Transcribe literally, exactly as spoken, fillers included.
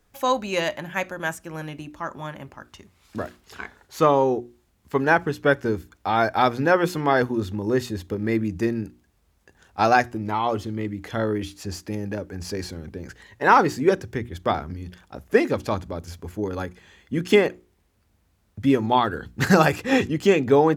Phobia and hypermasculinity, part one and part two. Right. All right. So from that perspective, I, I was never somebody who was malicious, but maybe didn't, I lacked the knowledge and maybe courage to stand up and say certain things. And obviously, you have to pick your spot. I mean, I think I've talked about this before. Like, you can't be a martyr. Like, you can't go into